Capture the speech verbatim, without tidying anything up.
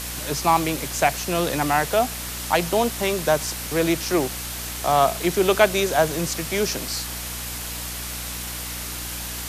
Islam being exceptional in America. I don't think that's really true. Uh, if you look at these as institutions,